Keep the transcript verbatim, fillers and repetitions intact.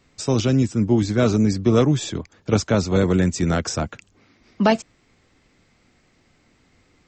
Салжаніцын быў звязаны з Беларуссю, расказвае Валянціна Аксак. Баць...